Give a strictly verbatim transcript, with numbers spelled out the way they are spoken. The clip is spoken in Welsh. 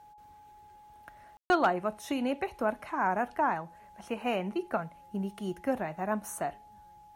Dylai fod tri neu bedwar car ar gael, felly hen ddigon i ni gyd gyrraedd ar amser.